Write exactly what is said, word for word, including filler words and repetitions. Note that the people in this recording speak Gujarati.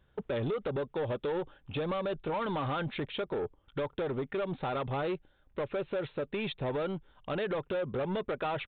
પહેલો તબક્કો હતો જેમાં મેં ત્રણ મહાન શિક્ષકો ડૉક્ટર વિક્રમ સારાભાઈ, પ્રોફેસર સતીશ ધવન અને ડૉક્ટર બ્રહ્મપ્રકાશ